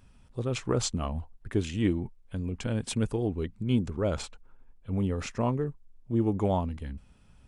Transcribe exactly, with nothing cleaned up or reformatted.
Let us rest now, because you and Lieutenant Smith Oldwick need the rest, and when you are stronger, we will go on again."